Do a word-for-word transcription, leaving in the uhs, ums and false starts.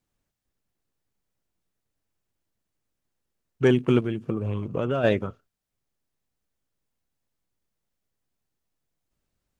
बिल्कुल बिल्कुल भाई, मजा आएगा।